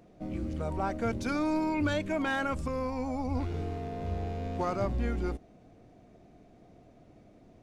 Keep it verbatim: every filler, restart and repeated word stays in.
Use love like a tool, make a man a fool. What a beautiful